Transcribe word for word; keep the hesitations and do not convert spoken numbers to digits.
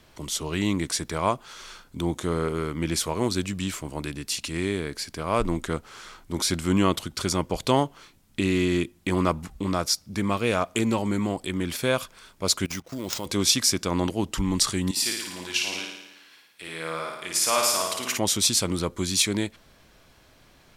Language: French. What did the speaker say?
sponsoring, et cetera. Donc, euh, mais les soirées, on faisait du bif, on vendait des tickets, et cetera. Donc, euh, donc c'est devenu un truc très important. Et, et on, a, on a démarré à énormément aimer le faire parce que du coup, on sentait aussi que c'était un endroit où tout le monde se réunissait, tout le monde échangeait. Et, euh, et ça, c'est un truc, je pense aussi, ça nous a positionnés.